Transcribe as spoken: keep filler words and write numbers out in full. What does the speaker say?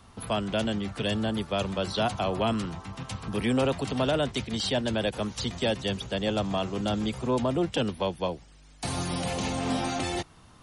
Fandanan'ny Ukraine ny varim-bazaha ao aminy. Mboriona rakoto malala ny teknisianina miaraka amintsika James Daniel manoloana micro manolotra ny vaovao.